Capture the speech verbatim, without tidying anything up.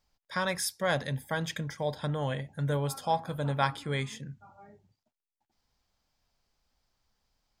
Panic spread in French-controlled Hanoi and there was talk of an evacuation.